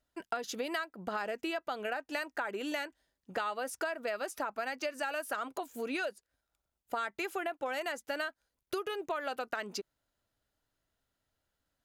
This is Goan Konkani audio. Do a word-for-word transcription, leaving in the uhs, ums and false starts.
अश्विनाक भारतीय पंगडांतल्यान काडिल्ल्यान गावस्कर वेवस्थापनाचेर जालो सामको फुर्योज. फाटीं फुडें पळयनासतना तुटून पडलो तो तांचेर.